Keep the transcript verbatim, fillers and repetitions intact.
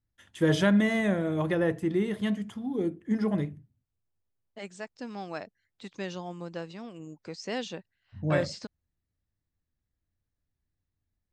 Tu vas jamais euh, regarder la télé, rien du tout, euh, une journée. Exactement, ouais. Tu te mets genre en mode avion ou que sais-je. Euh, Ouais. si